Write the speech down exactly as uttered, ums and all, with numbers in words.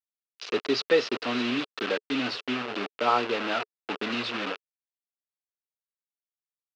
Cette espèce est endémique de la péninsule de Baragana au Venezuela.